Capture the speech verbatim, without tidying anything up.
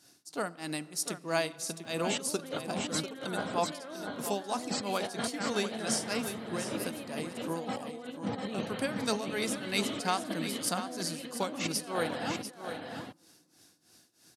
Still a man named Mister Graves had made all the slips of paper and put them in the box before locking them away securely in a safe ready for the day's draw. Uh, preparing the lottery isn't an easy task for Mister Science. This is a quote from the story now.